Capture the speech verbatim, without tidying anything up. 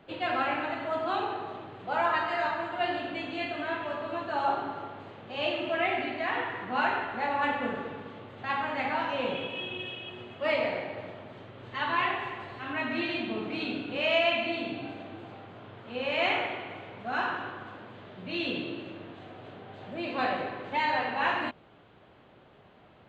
এটা ঘরের মধ্যে প্রথম বড় হাতের অক্ষরগুলো লিখতে গিয়ে তোমরা প্রথমত এই উপরের দুইটা ঘর ব্যবহার করবে, তারপর দেখাও এ হয়ে গেল। আবার আমরা বি লিখবো, বি এ বি এ বা বি দুই ঘরে খেয়াল রাখবা।